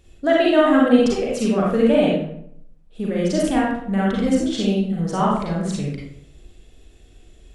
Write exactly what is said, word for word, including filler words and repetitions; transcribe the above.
Let me know how many tickets you want for the game." He raised his cap, mounted his machine, and was off down the street.